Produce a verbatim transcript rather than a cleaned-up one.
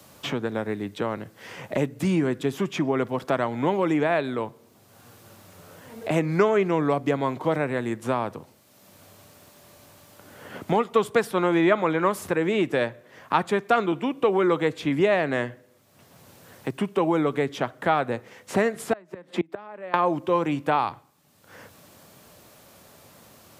della religione. E Dio e Gesù ci vuole portare a un nuovo livello e noi non lo abbiamo ancora realizzato. Molto spesso noi viviamo le nostre vite accettando tutto quello che ci viene e tutto quello che ci accade senza esercitare autorità.